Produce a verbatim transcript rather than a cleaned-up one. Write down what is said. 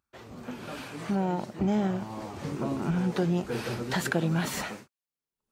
もうね、本当に助かります。